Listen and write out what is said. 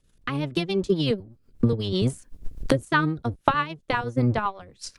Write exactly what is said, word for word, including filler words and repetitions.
I have given to you, Louise, the sum of five thousand dollars.